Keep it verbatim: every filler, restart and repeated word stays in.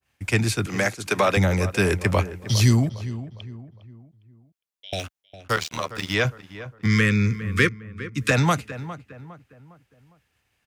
Det kendte sig det mærkeligste, det var dengang, at uh, det var You. Person of the Year. Men hvem i Danmark